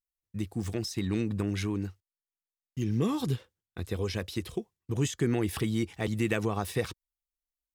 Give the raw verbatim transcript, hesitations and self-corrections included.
découvrant ses longues dents jaunes. « Ils mordent ?» interrogea Pietro, brusquement effrayé à l'idée d'avoir affaire